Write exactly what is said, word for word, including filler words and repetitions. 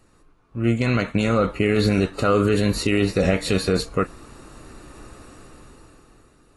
Regan MacNeil appears in the television series "The Exorcist".